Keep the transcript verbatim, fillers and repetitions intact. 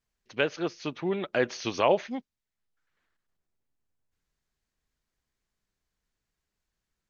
Besseres zu tun, als zu saufen?